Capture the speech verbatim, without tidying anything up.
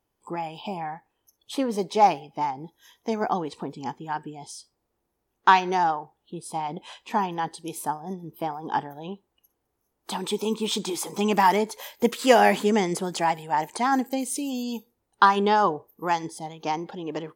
gray hair. She was a J, then. They were always pointing out the obvious. I know, he said, trying not to be sullen and failing utterly. Don't you think you should do something about it? The pure humans will drive you out of town if they see. I know, Wren said again, putting a bit of